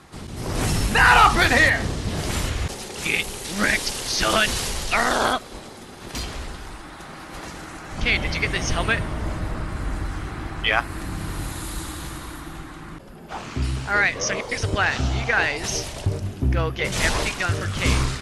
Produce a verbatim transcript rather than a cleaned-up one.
Not up in here! Get wrecked, son! Urgh. Okay, did you get this helmet? Yeah. Alright, so here's the plan. You guys go get everything done for Cade.